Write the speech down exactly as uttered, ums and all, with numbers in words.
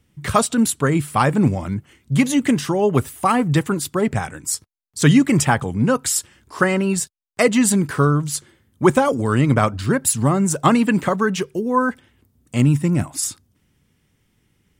Custom Spray five in one gives you control with five different spray patterns, so you can tackle nooks, crannies, edges, and curves without worrying about drips, runs, uneven coverage, or anything else.